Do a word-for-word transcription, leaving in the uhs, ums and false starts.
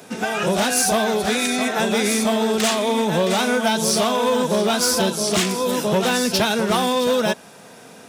و الساقی علی مولاه و الرزاق و الصدیق و الکرار